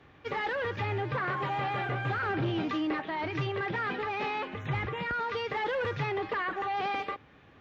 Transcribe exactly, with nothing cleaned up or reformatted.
जरूर तेनू खावे वीर दी ना कर दी मजाक वे